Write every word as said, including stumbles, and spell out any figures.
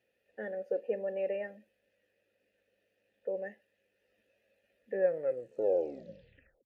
อ่านหนังสือพิมพ์วันนี้หรือยังรู้ไหมเรื่องนั้นก็